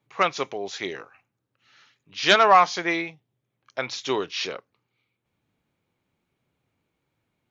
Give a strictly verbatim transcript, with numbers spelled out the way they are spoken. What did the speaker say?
principles here: generosity and stewardship.